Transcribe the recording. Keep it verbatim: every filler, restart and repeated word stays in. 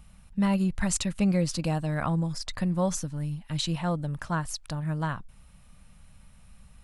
Maggie pressed her fingers together almost convulsively as she held them clasped on her lap.